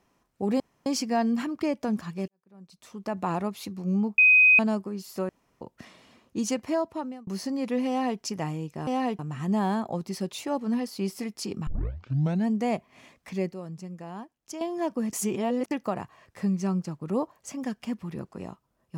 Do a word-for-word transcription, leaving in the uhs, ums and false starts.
오랜 시간 함께했던 가게라 그런지 둘 다 말없이 묵묵만 하고 있어요. 이제 폐업하면 무슨 일을 해야 할지 나이가 해야 할 많아. 어디서 취업은 할 수 있을지 만한데 그래도 언젠가 쨍하고 했을 거라 긍정적으로 생각해 보려고요.